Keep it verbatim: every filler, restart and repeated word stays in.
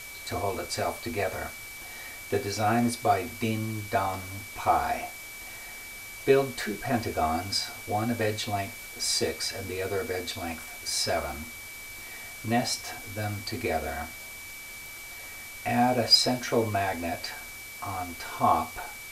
to hold itself together. The design is by Din Dong Pai. Build two pentagons, one of edge length six and the other of edge length seven. Nest them together. Add a central magnet on top